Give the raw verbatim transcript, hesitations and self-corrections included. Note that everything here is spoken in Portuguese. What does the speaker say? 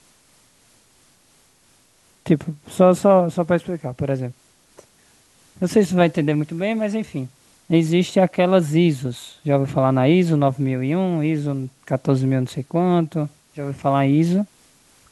Tipo, só, só, só para explicar, por exemplo. Não sei se você vai entender muito bem, mas enfim. Existe aquelas ISOs. Já ouviu falar na ISO nove mil e um, ISO quatorze mil não sei quanto. Já ouviu falar em ISO?